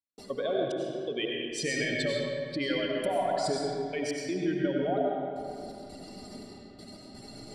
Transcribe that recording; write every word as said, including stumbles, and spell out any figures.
of eligibility. San Antonio, Sierra Fox has placed injured Milwaukee.